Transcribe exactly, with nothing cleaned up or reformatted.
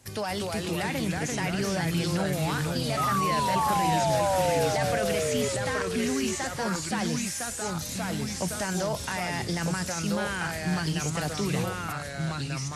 Actual titular, el empresario Daniel Noboa y la candidata al correísmo, la progresista Luisa González, optando a la máxima magistratura.